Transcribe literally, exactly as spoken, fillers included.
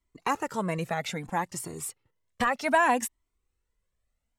ethical manufacturing practices. Pack your bags